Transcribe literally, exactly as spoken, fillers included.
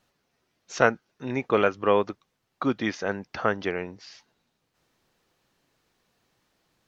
Saint Nicholas brought goodies and tangerines.